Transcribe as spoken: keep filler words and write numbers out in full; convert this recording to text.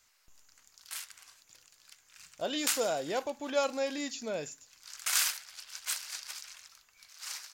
алиса я популярная личность